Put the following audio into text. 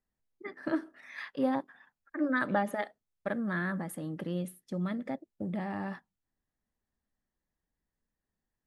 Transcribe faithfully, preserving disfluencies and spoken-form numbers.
Ya, pernah bahasa pernah bahasa Inggris, cuman kan udah